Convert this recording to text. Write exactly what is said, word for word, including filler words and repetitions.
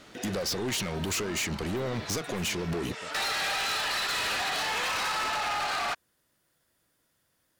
и досрочно удушающим приемом закончила бой.